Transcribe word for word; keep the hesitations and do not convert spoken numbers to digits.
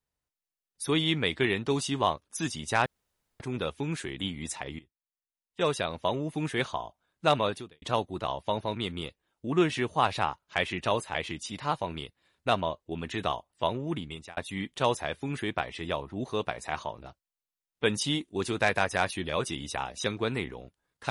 所以每个人都希望自己家中的风水利于财运。要想房屋风水好，那么就得照顾到方方面面，无论是化煞还是招财是其他方面。那么我们知道房屋里面家居招财风水摆设要如何摆才好呢？本期我就带大家去了解一下相关内容。